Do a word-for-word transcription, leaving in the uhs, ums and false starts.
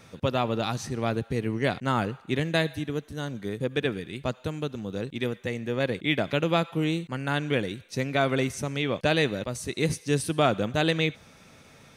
முப்பதாவது ஆசீர்வாத பெருவிழா நாள் இரண்டாயிரத்தி இருபத்தி நான்கு பிப்ரவரி பத்தொன்பது முதல் இருபத்தி ஐந்து வரை. இடம் கடுவாக்குழி, மண்ணான்விளை, செங்காவிளை சமீபம். தலைவர் பசு எஸ் ஜெசுபாதம் தலைமை.